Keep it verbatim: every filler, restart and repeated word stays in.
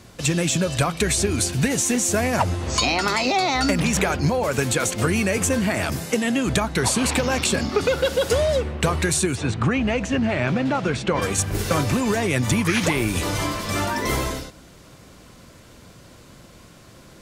Imagination of Doctor Seuss, this is Sam. Sam I am. And he's got more than just green eggs and ham in a new Doctor Seuss collection. Doctor Seuss's Green Eggs and Ham and Other Stories on Blu-ray and D V D.